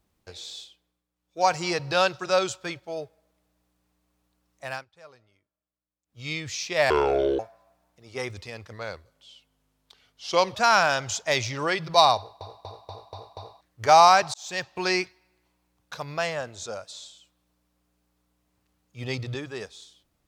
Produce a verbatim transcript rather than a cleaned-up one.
what He had done for those people. And I'm telling you, you shall. And He gave the Ten Commandments. Sometimes, as you read the Bible, God simply commands us. You need to do this.